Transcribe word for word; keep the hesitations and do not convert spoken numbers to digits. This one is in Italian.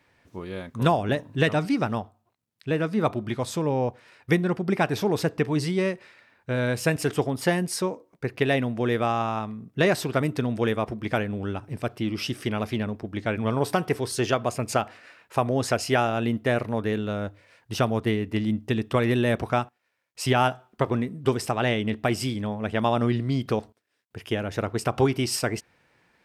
Poi, eh, no, le, lei dal viva no. Lei dal viva pubblicò solo... Vennero pubblicate solo sette poesie eh, senza il suo consenso, perché lei non voleva... Lei assolutamente non voleva pubblicare nulla. Infatti riuscì fino alla fine a non pubblicare nulla, nonostante fosse già abbastanza famosa sia all'interno del, diciamo, de, degli intellettuali dell'epoca, sia proprio dove stava lei, nel paesino. La chiamavano il mito, perché era, c'era questa poetessa che